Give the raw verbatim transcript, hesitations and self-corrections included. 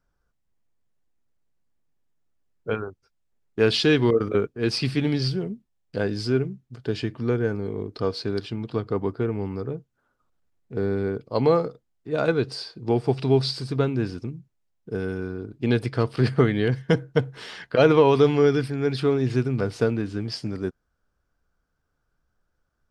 Evet. Ya şey bu arada eski film izliyorum. Ya izlerim. Bu teşekkürler yani o tavsiyeler için mutlaka bakarım onlara. Ee, ama ya evet Wolf of the Wall Street'i ben de izledim. Ee, yine DiCaprio oynuyor. Galiba o adamın oynadığı filmlerin çoğunu izledim ben. Sen de izlemişsindir.